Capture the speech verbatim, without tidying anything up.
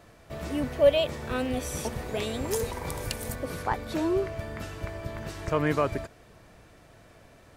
You put it on the string, the fletching. Tell me about the